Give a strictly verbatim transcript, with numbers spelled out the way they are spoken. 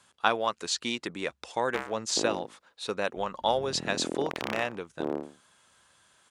I want the ski to be a part of oneself so that one always has full command of them.